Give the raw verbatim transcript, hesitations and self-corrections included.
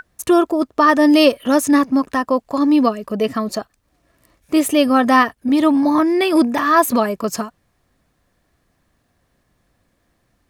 स्टोरको उत्पादनले रचनात्मकताको कमी भएको देखाउँछ, त्यसले गर्दा मेरो मन नै उदास भएको छ।